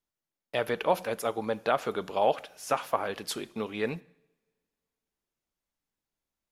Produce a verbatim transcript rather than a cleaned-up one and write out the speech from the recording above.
Er wird oft als Argument dafür gebraucht, Sachverhalte zu ignorieren.